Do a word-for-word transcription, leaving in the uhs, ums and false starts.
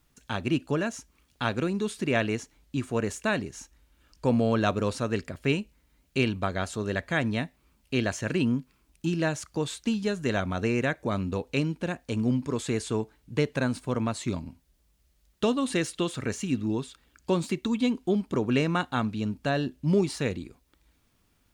agrícolas, agroindustriales y forestales, como la broza del café, el bagazo de la caña, el aserrín y las costillas de la madera cuando entra en un proceso de transformación. Todos estos residuos constituyen un problema ambiental muy serio.